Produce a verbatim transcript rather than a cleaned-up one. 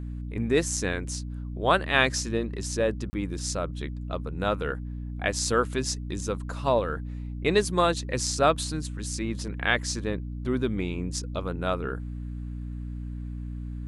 In this sense, one accident is said to be the subject of another, as surface is of color, inasmuch as substance receives an accident through the means of another.